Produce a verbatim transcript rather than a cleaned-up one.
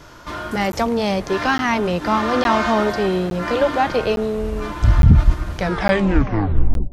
Mà trong nhà chỉ có hai mẹ con với nhau thôi thì những cái lúc đó thì em cảm thấy như thế.